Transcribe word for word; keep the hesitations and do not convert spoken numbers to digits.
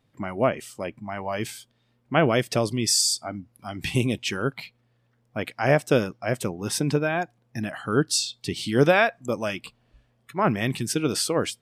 my wife. Like my wife, my wife tells me I'm I'm being a jerk. Like I have to I have to listen to that, and it hurts to hear that. But like, come on, man, consider the source.